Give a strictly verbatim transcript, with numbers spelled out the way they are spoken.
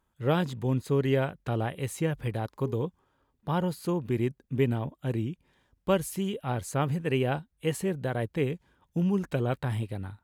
ᱨᱟᱡᱽᱵᱚᱝᱥᱚ ᱨᱮᱭᱟᱜ ᱛᱟᱞᱟ ᱮᱥᱤᱭᱟ ᱯᱷᱮᱰᱟᱛ ᱠᱚᱫᱚ ᱯᱟᱨᱚᱥᱥᱚ ᱵᱤᱨᱤᱫ, ᱵᱮᱱᱟᱣ ᱟᱹᱨᱤ, ᱯᱟᱹᱨᱥᱤ ᱟᱨ ᱥᱟᱣᱦᱮᱫ ᱨᱮᱭᱟᱜ ᱮᱥᱮᱨ ᱫᱟᱨᱟᱭᱛᱮ ᱩᱢᱩᱞ ᱛᱟᱞᱟ ᱛᱟᱦᱮᱸ ᱠᱟᱱᱟ ᱾